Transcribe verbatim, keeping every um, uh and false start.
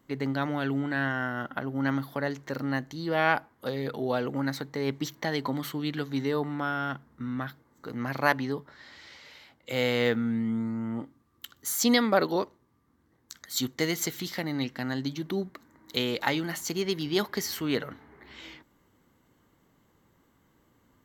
que tengamos alguna, alguna mejor alternativa eh, o alguna suerte de pista de cómo subir los videos más, más, más rápido. Eh, sin embargo, si ustedes se fijan en el canal de YouTube, eh, hay una serie de videos que se subieron.